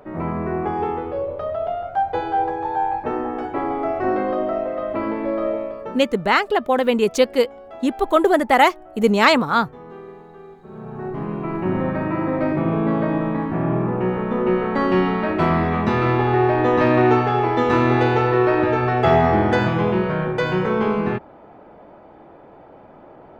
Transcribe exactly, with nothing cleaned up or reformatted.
நேத்து பேங்க்ல போட வேண்டிய செக் இப்ப கொண்டு வந்து தர, இது நியாயமா?